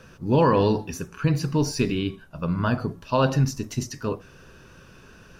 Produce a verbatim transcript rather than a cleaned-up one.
Laurel is the principal city of a micropolitan statistical area.